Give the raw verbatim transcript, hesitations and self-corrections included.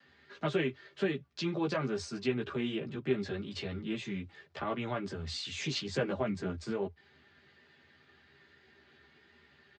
那所以，所以经过这样子时间的推演，就变成以前也许糖尿病患者洗去洗肾的患者只有